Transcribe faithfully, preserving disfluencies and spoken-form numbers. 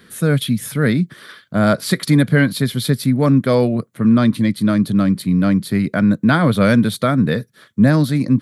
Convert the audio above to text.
thirty-three, uh, sixteen appearances for City, one goal from nineteen eighty-nine to nineteen ninety. And now, as I understand it, Nelsy and